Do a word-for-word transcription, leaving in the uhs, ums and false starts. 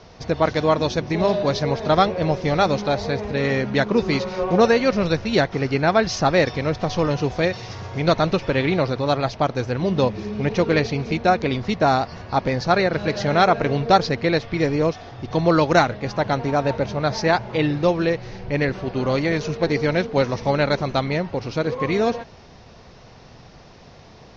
Este Parque Eduardo séptimo pues se mostraban emocionados tras este Via Crucis. Uno de ellos nos decía que le llenaba el saber que no está solo en su fe, viendo a tantos peregrinos de todas las partes del mundo. Un hecho que les incita, que le incita a pensar y a reflexionar, a preguntarse qué les pide Dios y cómo lograr que esta cantidad de personas sea el doble en el futuro. Y en sus peticiones, pues los jóvenes rezan también por sus seres queridos.